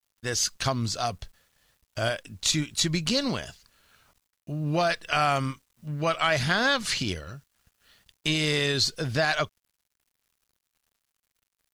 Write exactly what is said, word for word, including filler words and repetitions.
this comes up uh, to to begin with. What um, what I have here is that a